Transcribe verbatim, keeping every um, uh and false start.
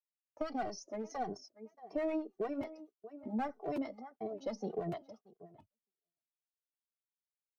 Ted has three sons, Terry Ouimet, Mark Ouimet, and Jesse Ouimet.